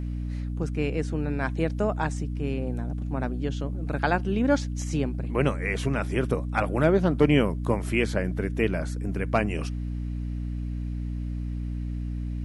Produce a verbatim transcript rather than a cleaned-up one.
Pues que es un acierto, así que nada, pues maravilloso. Regalar libros siempre. Bueno, es un acierto. ¿Alguna vez, Antonio, confiesa entre telas, entre paños,